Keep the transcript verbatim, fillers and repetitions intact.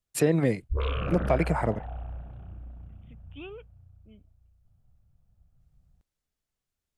تسعين مية. نط عليك الحرامية. ستين.